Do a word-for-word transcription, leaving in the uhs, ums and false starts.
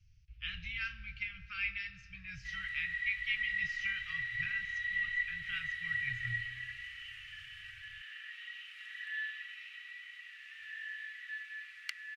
Adrian became finance minister and Keke minister of health, sports and transportation.